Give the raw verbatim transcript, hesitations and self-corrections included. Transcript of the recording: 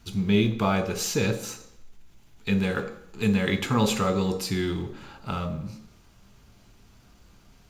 was made by the Sith in their in their eternal struggle to um,